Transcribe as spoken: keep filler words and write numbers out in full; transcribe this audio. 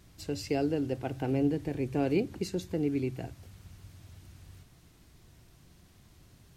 social del Departament de Territori i Sostenibilitat.